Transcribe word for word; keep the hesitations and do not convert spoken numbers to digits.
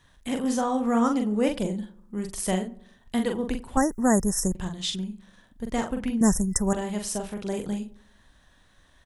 "It was all wrong and wicked," Ruth said, "and it will be quite right if they punish me, but that would be nothing to what I have suffered lately."